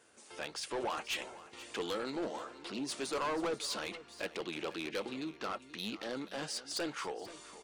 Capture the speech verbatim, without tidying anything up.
Thanks for watching. To learn more, please visit our website at w w w dot b m s central